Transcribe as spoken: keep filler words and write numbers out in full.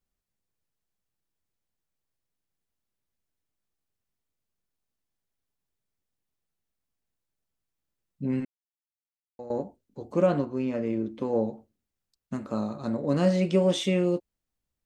うん、僕らの分野で言うと、なんか、あの、同じ業種